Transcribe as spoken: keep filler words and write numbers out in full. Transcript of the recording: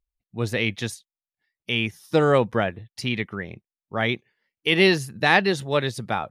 was a just a thoroughbred tee to green, right? It is, that is what it's about.